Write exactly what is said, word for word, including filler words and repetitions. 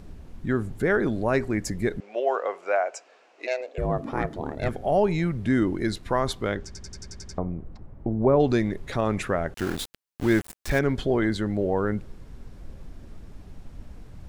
you're very likely to get more of that in your pipeline. If all you do is prospect um, welding contractors with ten employees or more, and